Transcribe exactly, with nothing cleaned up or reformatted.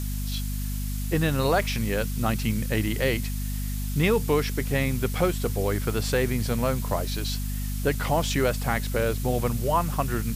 In an election year, nineteen eighty-eight, Neil Bush became the poster boy for the savings and loan crisis that cost U S taxpayers more than one hundred